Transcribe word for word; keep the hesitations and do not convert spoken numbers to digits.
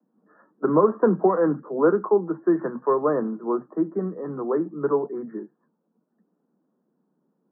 The most important political decision for Linz was taken in the late Middle Ages.